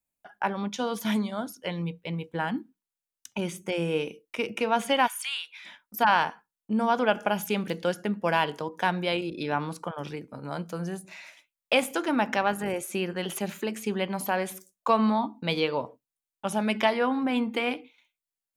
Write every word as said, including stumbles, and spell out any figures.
a lo mucho dos años en mi, en mi plan, este, que, que va a ser así. O sea, no va a durar para siempre, todo es temporal, todo cambia y, y vamos con los ritmos, ¿no? Entonces, esto que me acabas de decir del ser flexible, no sabes cómo me llegó. O sea, me cayó un veinte